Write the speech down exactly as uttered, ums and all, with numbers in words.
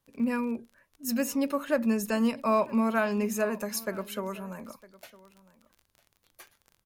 miał zbyt niepochlebne zdanie o moralnych zaletach swego przełożonego.